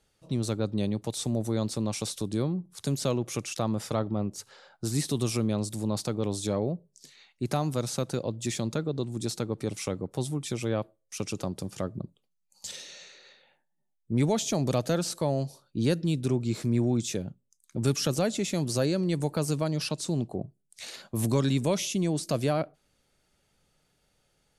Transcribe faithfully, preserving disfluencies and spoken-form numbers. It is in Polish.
ostatnim zagadnieniu podsumowującym nasze studium. W tym celu przeczytamy fragment z listu do Rzymian z dwunastego rozdziału i tam wersety od dziesiątego do dwudziestego pierwszego. Pozwólcie, że ja przeczytam ten fragment. Miłością braterską jedni drugich miłujcie. Wyprzedzajcie się wzajemnie w okazywaniu szacunku. W gorliwości nie ustawia...